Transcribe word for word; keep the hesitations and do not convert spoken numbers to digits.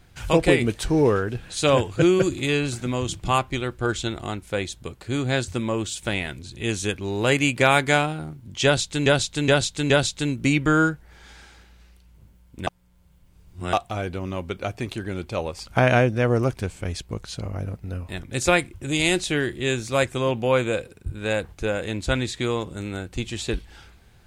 hopefully okay. matured. So who is the most popular person on Facebook? Who has the most fans? Is it Lady Gaga, Justin, Justin, Justin, Justin Bieber? No. I, I don't know, but I think you're going to tell us. I, I've never looked at Facebook, so I don't know. Yeah. It's like the answer is like the little boy that, that uh, in Sunday school, and the teacher said,